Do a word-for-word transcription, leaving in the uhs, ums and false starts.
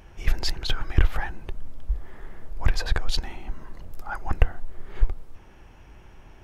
He even seems to have made a friend. What is this ghost's name? I wonder.